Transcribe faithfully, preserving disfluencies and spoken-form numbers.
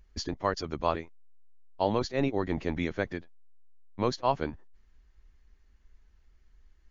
distant parts of the body. Almost any organ can be affected. Most often,